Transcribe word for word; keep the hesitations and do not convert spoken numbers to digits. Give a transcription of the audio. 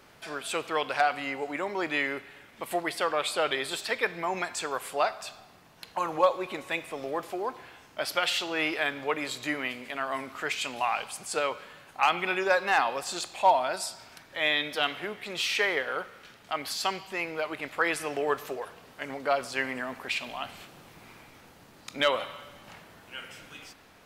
We're so thrilled to have you. What we normally do before we start our study is just take a moment to reflect on what we can thank the Lord for, especially in what He's doing in our own Christian lives. And so I'm going to do that now. Let's just pause, and um, who can share um, something that we can praise the Lord for and what God's doing in your own Christian life? Noah.